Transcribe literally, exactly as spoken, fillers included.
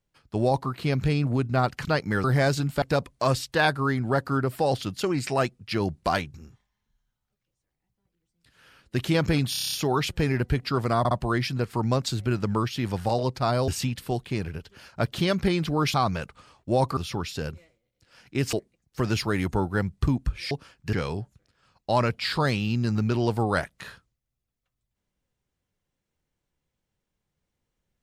The Walker campaign would not nightmare has, in fact, up a staggering record of falsehoods, so he's like Joe Biden. The campaign source painted a picture of an operation that for months has been at the mercy of a volatile, deceitful candidate. A campaign's worst comment, Walker, the source said. It's for this radio program, poop show on a train in the middle of a wreck.